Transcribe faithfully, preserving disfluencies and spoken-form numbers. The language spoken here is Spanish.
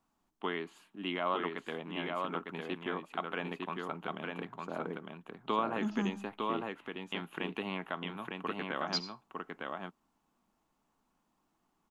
pues ligado pues, a lo que te venía diciendo al principio, aprende constantemente, aprende constantemente. O sea, todas las experiencias, todas las experiencias enfrentes en el camino, porque te vas, ¿no? Porque te vas en